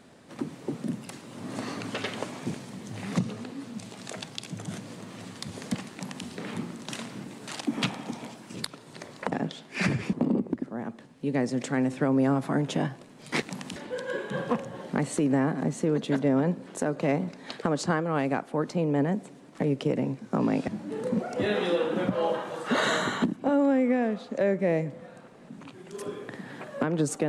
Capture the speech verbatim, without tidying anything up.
Gosh. Crap. You guys are trying to throw me off, aren't you? I see that. I see what you're doing. It's okay. How much time do I got? fourteen minutes? Are you kidding? Oh my God. Oh my gosh. Okay. I'm just gonna